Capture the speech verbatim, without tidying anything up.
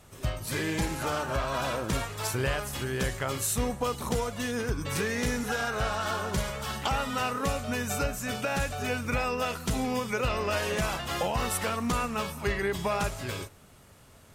Дзинь-дзаран, следствие к концу подходит. Дзинь-дзаран, а народный заседатель дралаху дралая, он с карманов выгребатель.